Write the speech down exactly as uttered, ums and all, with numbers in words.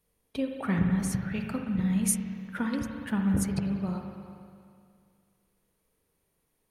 Do grammars recognize transtransitive verbs?